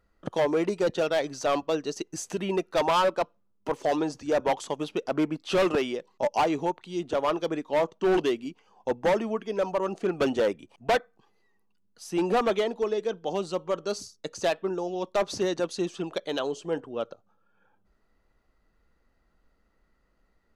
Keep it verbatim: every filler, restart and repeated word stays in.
Comedy क्या चल रहा है, एग्जाम्पल जैसे स्त्री ने कमाल का परफॉर्मेंस दिया बॉक्स ऑफिस पे, अभी भी चल रही है और आई होप कि ये जवान का भी रिकॉर्ड तोड़ देगी और बॉलीवुड की नंबर वन फिल्म बन जाएगी। बट सिंघम अगेन को लेकर बहुत जबरदस्त एक्साइटमेंट लोगों को तब से है जब से इस फिल्म का अनाउंसमेंट हुआ था।